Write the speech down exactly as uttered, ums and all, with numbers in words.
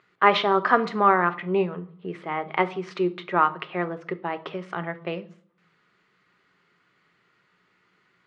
"I shall come tomorrow afternoon," he said, as he stooped to drop a careless goodbye kiss on her face.